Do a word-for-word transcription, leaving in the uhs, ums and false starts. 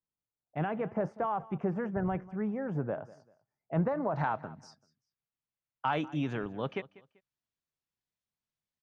And I get pissed off because there's been like three years of this. And then what happens? I either look at